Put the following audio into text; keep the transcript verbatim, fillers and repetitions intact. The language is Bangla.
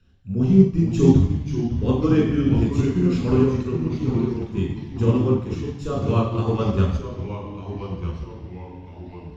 মহিউদ্দিন চৌধুরী বন্দরের বিরুদ্ধে যে কোনো ষড়যন্ত্র প্রতিহত করতে জনগণকে সোচ্চার হওয়ার আহ্বান জানান।